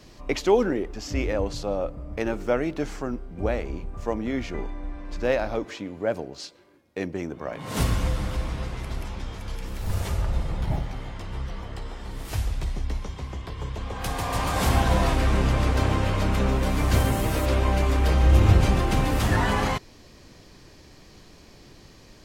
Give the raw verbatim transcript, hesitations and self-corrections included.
Extraordinary to see Elsa in a very different way from usual. Today I hope she revels in being the bride.